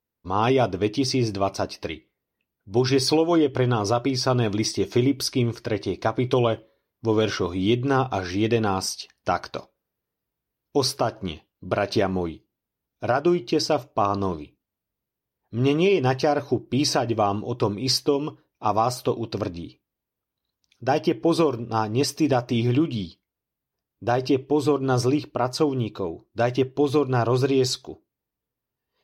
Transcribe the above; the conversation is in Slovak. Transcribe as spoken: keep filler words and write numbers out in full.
mája dvetisícdvadsaťtri. Božie slovo je pre nás zapísané v liste Filipským v tretej kapitole vo veršoch jeden až jedenásť takto. Ostatne, bratia moji, radujte sa v Pánovi. Mne nie je na ťarchu písať vám o tom istom a vás to utvrdí. Dajte pozor na nestydatých ľudí. Dajte pozor na zlých pracovníkov. Dajte pozor na rozriezku.